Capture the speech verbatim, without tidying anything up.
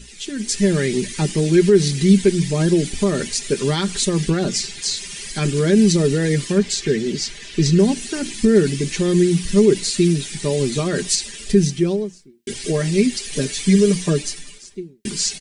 Richard tearing at the liver's deep and vital parts that racks our breasts and rends our very heartstrings is not that bird the charming poet sings with all his arts. 'Tis jealousy or hate that human hearts stings.